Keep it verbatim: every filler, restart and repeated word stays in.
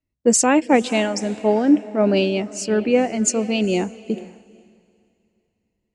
The Sci-Fi channels in Poland, Romania, Serbia and Slovenia became